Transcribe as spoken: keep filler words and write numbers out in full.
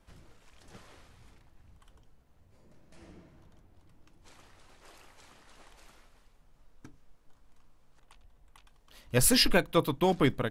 Я слышу, как кто-то топает практически.